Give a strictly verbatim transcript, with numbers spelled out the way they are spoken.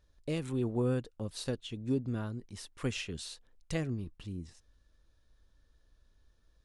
Every word of such a good man is precious. Tell me, please.